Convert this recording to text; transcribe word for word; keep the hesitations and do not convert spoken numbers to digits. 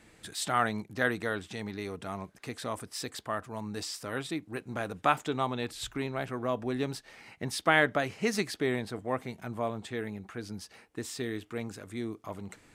starring Derry Girls' Jamie Lee O'Donnell, kicks off its six-part run this Thursday, written by the BAFTA-nominated screenwriter Rob Williams. Inspired by his experience of working and volunteering in prisons, this series brings a view of